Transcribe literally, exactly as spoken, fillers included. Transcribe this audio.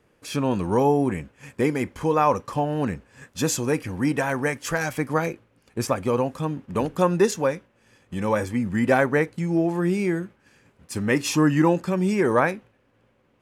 on the road and they may pull out a cone and just so they can redirect traffic, right? It's like, yo, don't come, don't come this way. You know, as we redirect you over here to make sure you don't come here, right?